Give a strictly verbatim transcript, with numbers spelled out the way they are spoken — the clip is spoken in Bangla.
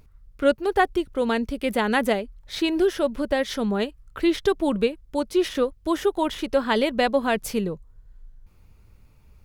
প্রত্নতাত্ত্বিক প্রমাণ থেকে জানা যায়, সিন্ধু সভ্যতার সময়ে খ্রিষ্টপূর্বে পঁচিশশো পশু কর্ষিত হালের ব্যবহার ছিল।